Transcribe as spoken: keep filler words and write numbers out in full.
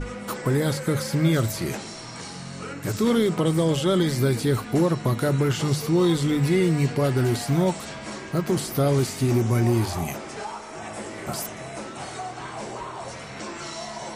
к плясках смерти, которые продолжались до тех пор, пока большинство из людей не падали с ног от усталости или болезни.